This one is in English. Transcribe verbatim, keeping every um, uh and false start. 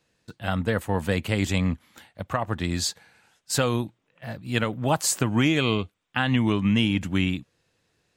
and therefore vacating uh, properties. So, uh, you know, what's the real annual need we